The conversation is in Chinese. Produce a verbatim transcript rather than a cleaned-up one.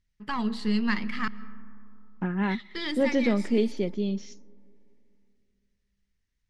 倒水买咖，啊，就是那这种可以三件事。写进